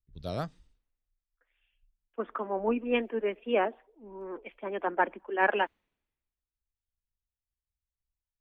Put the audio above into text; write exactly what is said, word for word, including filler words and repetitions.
Diputada. Pues como muy bien tú decías, este año tan particular, la